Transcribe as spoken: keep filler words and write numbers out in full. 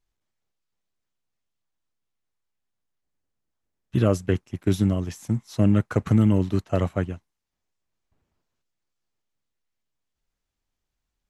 Biraz bekle, gözün alışsın. Sonra kapının olduğu tarafa gel.